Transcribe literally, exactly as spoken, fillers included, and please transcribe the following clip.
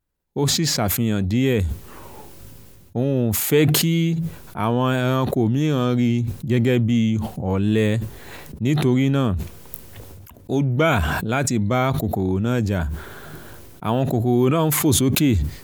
ó sì ṣàfihàn díẹ̀. Òun ò fẹ́ kí àwọn ẹranko mìíràn rí gẹ́gẹ́ bí ọ̀lẹ. Nítorí náà, ó gbà láti bá kòkòrò náà jà. Àwọn kòkòrò náà ń fò sókè